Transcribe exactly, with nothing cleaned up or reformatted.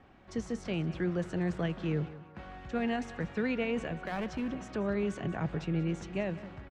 to sustain through listeners like you. Join us for three days of gratitude, stories, and opportunities to give.